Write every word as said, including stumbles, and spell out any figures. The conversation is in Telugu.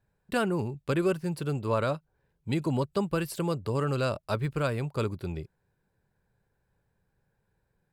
డేటాను పరివర్తించడం ద్వారా మీకు మొత్తం పరిశ్రమ ధోరణుల అభిప్రాయం కలుగుతుంది.